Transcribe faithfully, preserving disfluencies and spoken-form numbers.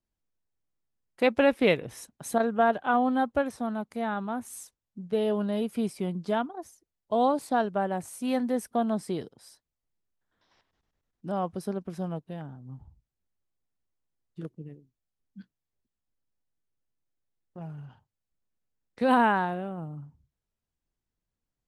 ¿Qué prefieres? ¿Salvar a una persona que amas de un edificio en llamas o salvar a cien desconocidos? No, pues a la persona que amo, yo creo. Ah, claro.